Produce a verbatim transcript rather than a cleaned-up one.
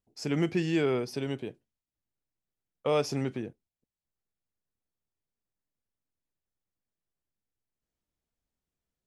C'est le mieux payé, euh, c'est le mieux payé. Ah ouais, c'est le mieux payé.